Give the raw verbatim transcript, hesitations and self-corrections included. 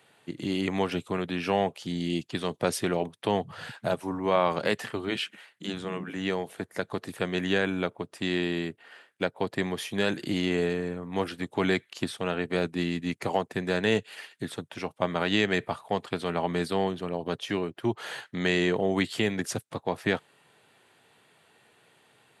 Et et moi, j'ai connu des gens qui qui ont passé leur temps à vouloir être riches. Ils ont oublié en fait la côté familiale, la côté la côté émotionnelle. Et euh, moi, j'ai des collègues qui sont arrivés à des des quarantaines d'années. Ils sont toujours pas mariés, mais par contre, ils ont leur maison, ils ont leur voiture et tout. Mais en week-end, ils savent pas quoi faire.